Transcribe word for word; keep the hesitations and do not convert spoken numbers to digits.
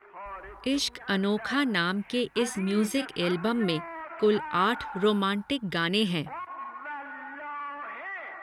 इश्क अनोखा नाम के इस म्यूजिक एल्बम में कुल आठ रोमांटिक गाने हैं।